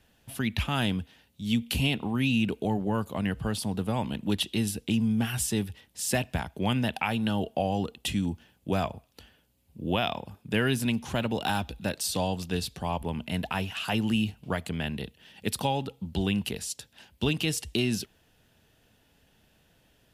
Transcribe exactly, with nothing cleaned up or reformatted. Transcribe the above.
free time, you can't read or work on your personal development, which is a massive setback, one that I know all too well. Well, there is an incredible app that solves this problem, and I highly recommend it. It's called Blinkist. Blinkist is